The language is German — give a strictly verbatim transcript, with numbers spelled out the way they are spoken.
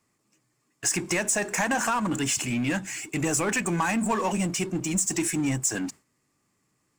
Es gibt derzeit keine Rahmenrichtlinie, in der solche gemeinwohlorientierten Dienste definiert sind.